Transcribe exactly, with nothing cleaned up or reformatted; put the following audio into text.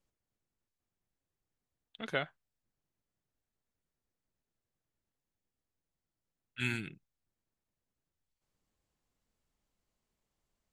Okay. Mm.